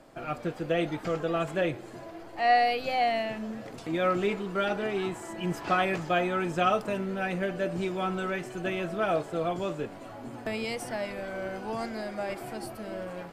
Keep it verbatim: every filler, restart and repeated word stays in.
After today, before the last day? Uh, yeah. Your little brother is inspired by your result, and I heard that he won the race today as well. So how was it? Uh, yes, I uh, won uh, my first uh,